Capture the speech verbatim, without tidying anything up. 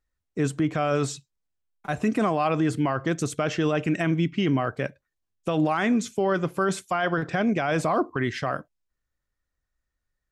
is because I think in a lot of these markets, especially like an M V P market, the lines for the first five or ten guys are pretty sharp.